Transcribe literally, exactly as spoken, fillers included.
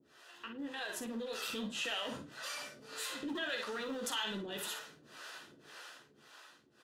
I don't know, it's like a little kid show. You've had a great little time in life.